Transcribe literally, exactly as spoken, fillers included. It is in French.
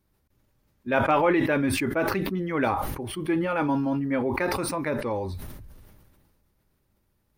La parole est à Monsieur Patrick Mignola, pour soutenir l'amendement numéro quatre cent quatorze.